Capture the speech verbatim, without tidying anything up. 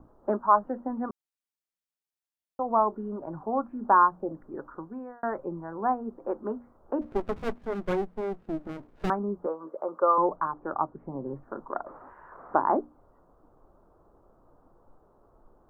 Imposter syndrome well-being and holds you back into your career, in your life. It makes it difficult to embrace your achievements, try new things, and go after opportunities for growth. But